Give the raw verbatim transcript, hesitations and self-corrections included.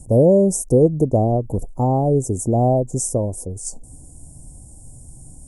There stood the dog with eyes as large as saucers.